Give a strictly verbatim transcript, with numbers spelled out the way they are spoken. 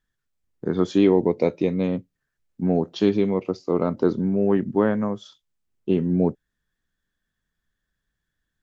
Eso sí, Bogotá tiene muchísimos restaurantes muy buenos y mu-